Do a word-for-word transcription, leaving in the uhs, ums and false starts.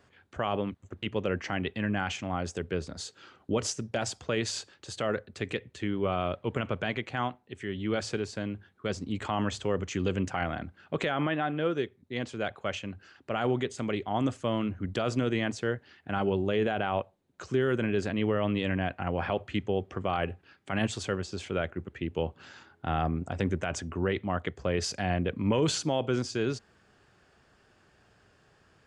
problem for people that are trying to internationalize their business. What's the best place to start to get to uh, open up a bank account if you're a U S citizen who has an e-commerce store but you live in Thailand? Okay, I might not know the answer to that question, but I will get somebody on the phone who does know the answer, and I will lay that out clearer than it is anywhere on the internet, and I will help people provide financial services for that group of people. Um, I think that that's a great marketplace, and most small businesses